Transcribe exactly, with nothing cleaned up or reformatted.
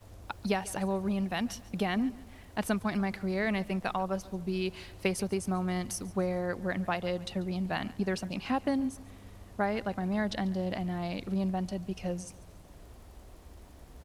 Yes, I will reinvent again at some point in my career, and I think that all of us will be faced with these moments where we're invited to reinvent. Either something happens, right? Like my marriage ended and I reinvented because